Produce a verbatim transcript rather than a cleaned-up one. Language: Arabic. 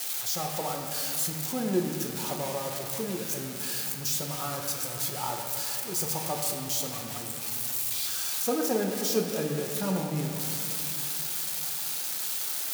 عشان طبعا في كل الحضارات وكل المجتمعات في العالم، ليس فقط في مجتمع معين. فمثلا قشب الكاموميل